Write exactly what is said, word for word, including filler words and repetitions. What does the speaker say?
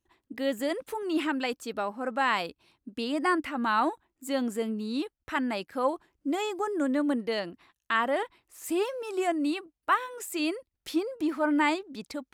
गोजोन फुंनि हामलायथि बावहरबाय। बे दानथामाव जों जोंनि फाननायखौ नैगुन नुनो मोनदों आरो से मिलियननि बांसिन फिन बिहरनाय बिथोब